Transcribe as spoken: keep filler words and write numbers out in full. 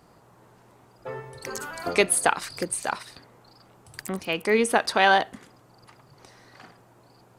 Good stuff, good stuff. Okay, go use that toilet.